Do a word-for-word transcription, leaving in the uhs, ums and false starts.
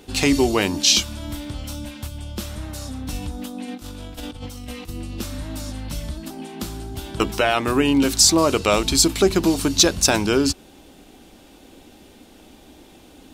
cable winch, the Bear Marine Lift slider boat is applicable for jet tenders